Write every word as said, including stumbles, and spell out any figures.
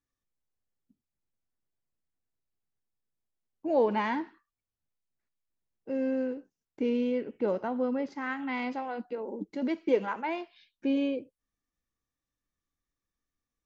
Không ổn á? Ừ, thì kiểu tao vừa mới sang này, xong rồi kiểu chưa biết tiếng lắm ấy. Vì